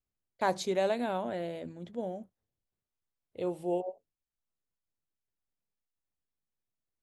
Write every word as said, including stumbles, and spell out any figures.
Catira é legal, é muito bom. Eu vou.